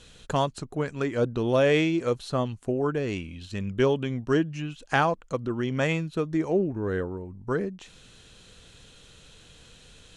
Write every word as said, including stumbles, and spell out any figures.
Consequently, a delay of some four days in building bridges out of the remains of the old railroad bridge.